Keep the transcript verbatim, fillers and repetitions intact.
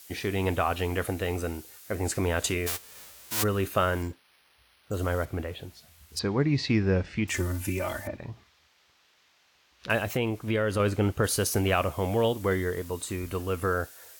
You're shooting and dodging different things and everything's coming at you. Really fun. Those are my recommendations. So where do you see the future of V R heading? I, I think V R is always going to persist in the out-of-home world where you're able to deliver